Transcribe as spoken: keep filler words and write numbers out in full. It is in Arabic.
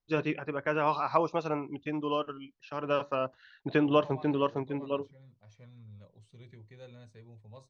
دي هت- هتبقى كذا، هحوش مثلا ميتين دولار الشهر ده، ف ميتين دولار في طبعا ميتين دولار في ميتين طبعا دولار. عشان عشان اسرتي وكده اللي انا سايبهم في مصر،